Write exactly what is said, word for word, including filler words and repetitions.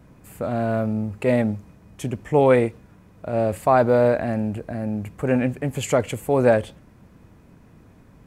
um, game to deploy uh, fiber and, and put in infrastructure for that.